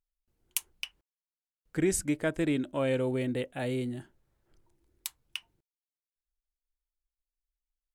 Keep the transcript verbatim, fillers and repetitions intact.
Chris gi Catherine ohero wende ahinya.